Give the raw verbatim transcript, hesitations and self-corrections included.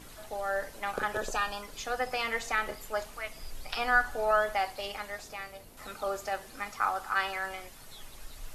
for, you know, understanding, show that they understand it's liquid, the inner core, that they understand it's composed of metallic iron and